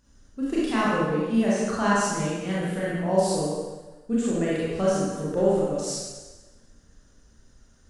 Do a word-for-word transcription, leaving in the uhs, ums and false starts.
With the cavalry he has a classmate and a friend also, which will make it pleasant for both of us.